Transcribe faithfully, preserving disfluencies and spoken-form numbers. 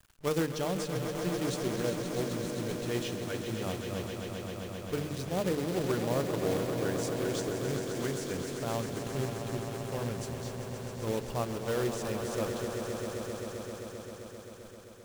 Whether Johnson had previously read Holden's Imitation by Enoch Knight, but it is not a little remarkable or very scarce the coincidence found between the two performances, though upon the very same subject.